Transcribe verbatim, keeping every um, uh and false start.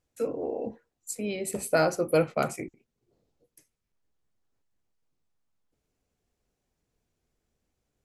Tú. Sí, ese estaba súper fácil.